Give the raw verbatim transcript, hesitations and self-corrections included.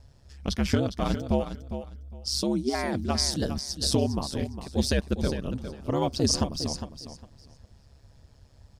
Jag ska köpa ett par så jävla slut sommardäck och sätta på den. För det var precis samma sak.